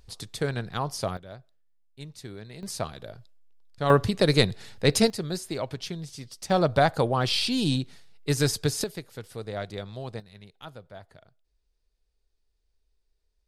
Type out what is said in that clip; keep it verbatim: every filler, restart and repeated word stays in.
to turn an outsider into an insider. So I'll repeat that again. They tend to miss the opportunity to tell a backer why she is a specific fit for the idea more than any other backer.